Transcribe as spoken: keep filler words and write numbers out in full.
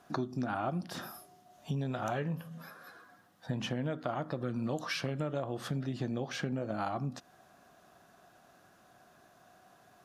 Guten Abend Ihnen allen. Es ist ein schöner Tag, aber ein noch schönerer, hoffentlich ein noch schönerer Abend.